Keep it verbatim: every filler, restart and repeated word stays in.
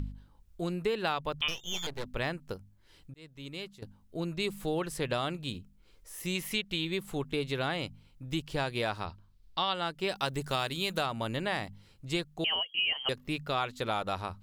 उं'दे लापता होने दे परैंत्त दे दिनें च उं'दी फोर्ड सेडान गी सीसीटीवी फुटेज राहें दिक्खेआ गेआ हा, हालां-के अधिकारियें दा मन्नना ऐ जे कोई व्यक्ति कार चला दा हा।